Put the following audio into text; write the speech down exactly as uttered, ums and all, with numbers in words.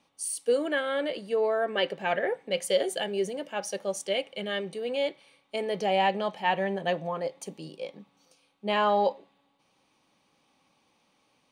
Spoon on your mica powder mixes. I'm using a popsicle stick, and I'm doing it in the diagonal pattern that I want it to be in. Now,